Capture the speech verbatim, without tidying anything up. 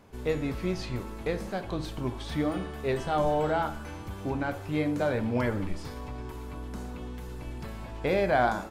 edificio. Esta construcción es ahora una tienda de muebles. Era